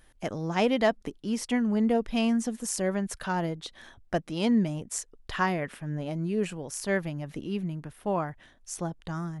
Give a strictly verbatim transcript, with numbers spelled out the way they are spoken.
It lighted up the eastern window panes of the servants' cottage, but the inmates, tired from the unusual serving of the evening before, slept on.